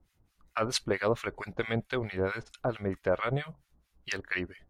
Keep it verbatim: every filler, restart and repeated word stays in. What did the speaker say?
Ha desplegado frecuentemente unidades al Mediterráneo y el Caribe.